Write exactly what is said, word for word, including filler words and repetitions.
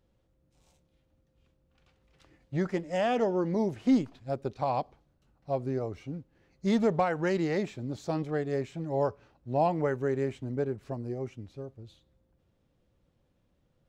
You can add or remove heat at the top of the ocean, either by radiation, the sun's radiation, or long-wave radiation emitted from the ocean surface.